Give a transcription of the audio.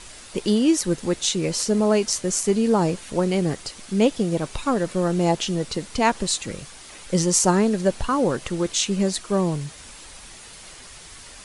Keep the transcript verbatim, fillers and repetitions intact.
The ease with which she assimilates the city life when in it, making it a part of her imaginative tapestry, is a sign of the power to which she has grown.